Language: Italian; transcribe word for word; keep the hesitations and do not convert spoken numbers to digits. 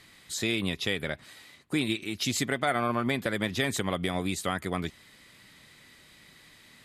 segni, eccetera. Quindi ci si prepara normalmente alle emergenze, ma l'abbiamo visto anche quando